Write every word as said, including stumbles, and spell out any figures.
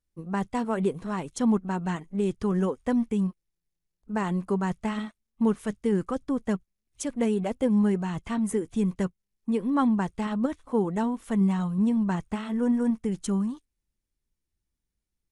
bà ta gọi điện thoại cho một bà bạn để thổ lộ tâm tình. Bạn của bà ta, một Phật tử có tu tập, trước đây đã từng mời bà tham dự thiền tập, những mong bà ta bớt khổ đau phần nào nhưng bà ta luôn luôn từ chối.